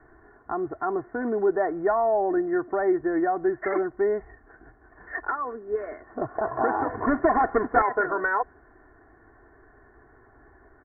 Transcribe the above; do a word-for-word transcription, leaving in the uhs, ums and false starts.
I'm I'm assuming with that y'all in your phrase there, y'all do Southern fish? Oh, yes. Crystal, Crystal has some South in her mouth.